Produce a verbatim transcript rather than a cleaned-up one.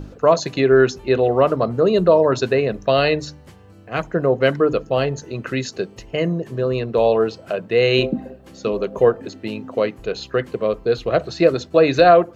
prosecutors, it'll run them a million dollars a day in fines. After November, the fines increased to ten million dollars a day. So the court is being quite uh, strict about this. We'll have to see how this plays out.